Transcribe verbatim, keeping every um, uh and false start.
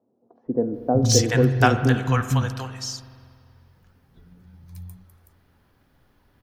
occidental del, occidental Golfo, del Golfo de Túnez.